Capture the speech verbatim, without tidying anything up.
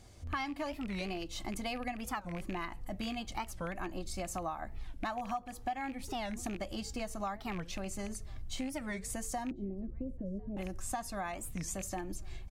Hi, I'm Kelly from B and H, and today we're going to be talking with Matt, a B and H expert on H D S L R. Matt will help us better understand some of the H D S L R camera choices, choose a rig system, and accessorize these systems,